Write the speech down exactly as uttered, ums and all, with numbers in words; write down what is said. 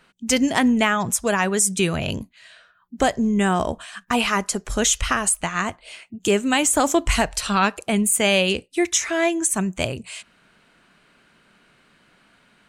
didn't announce what I was doing. But no, I had to push past that, give myself a pep talk and say, you're trying something.